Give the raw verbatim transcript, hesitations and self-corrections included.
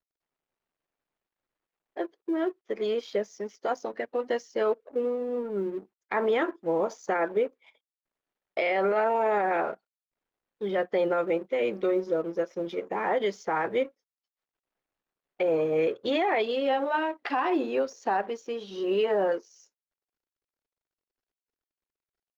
Eu tô meio triste, assim, situação que aconteceu com a minha avó, sabe. Ela já tem noventa e dois anos, assim, de idade, sabe. Eh, e aí ela caiu, sabe, esses dias.